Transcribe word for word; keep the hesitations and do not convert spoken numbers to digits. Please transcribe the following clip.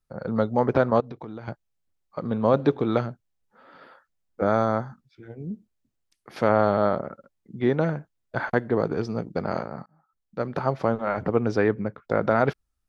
المجموع بتاع المواد كلها، من المواد كلها. ف فاهمني؟ فجينا: يا حاج بعد اذنك، ده انا ده امتحان فاينل، اعتبرني زي ابنك بتاع ده، انا عارف